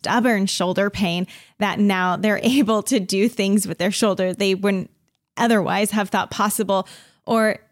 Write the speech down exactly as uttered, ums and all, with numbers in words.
stubborn shoulder pain that now they're able to do things with their shoulder they wouldn't otherwise have thought possible, or